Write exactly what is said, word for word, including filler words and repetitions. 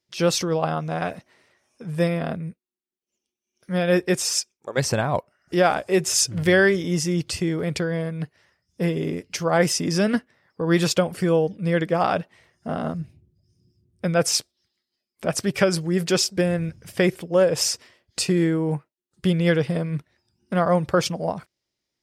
just rely on that, then man, it, it's we're missing out. Yeah, it's mm-hmm. very easy to enter in a dry season where we just don't feel near to God, um, and that's that's because we've just been faithless to be near to Him in our own personal walk.